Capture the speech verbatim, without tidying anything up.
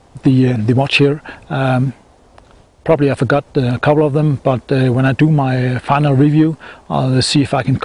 the, uh, the watch here. Um, probably I forgot a couple of them, but uh, when I do my final review, I'll see if I can